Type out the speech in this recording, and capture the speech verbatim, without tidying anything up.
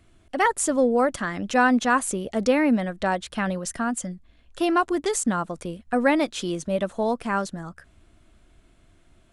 About Civil War time, John Jossi, a dairyman of Dodge County, Wisconsin, came up with this novelty, a rennet cheese made of whole cow's milk.